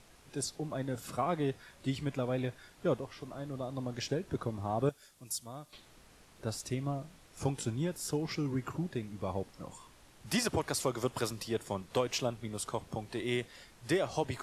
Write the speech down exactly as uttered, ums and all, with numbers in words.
es um eine Frage, die ich mittlerweile ja doch schon ein oder andere Mal gestellt bekommen habe. Und zwar das Thema: Funktioniert Social Recruiting überhaupt noch? Diese Podcast-Folge wird präsentiert von deutschland Bindestrich koch Punkt de, der Hobby